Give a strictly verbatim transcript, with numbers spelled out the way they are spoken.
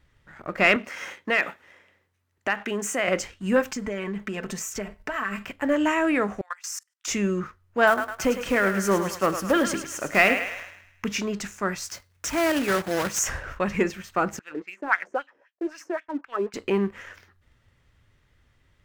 Okay, now that being said, you have to then be able to step back and allow your horse to, well, take care of his own responsibilities, okay? But you need to first tell your horse what his responsibilities are. So there's a certain point in